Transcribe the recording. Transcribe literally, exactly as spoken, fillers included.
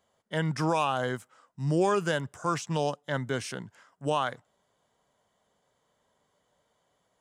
and drive more than personal ambition. Why?